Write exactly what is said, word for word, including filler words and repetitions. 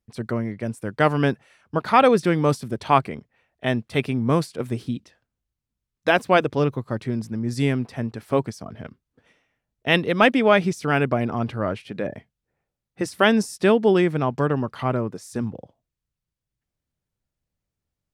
Are going against their government. Mercado is doing most of the talking and taking most of the heat. That's why the political cartoons in the museum tend to focus on him. And it might be why he's surrounded by an entourage today. His friends still believe in Alberto Mercado, the symbol.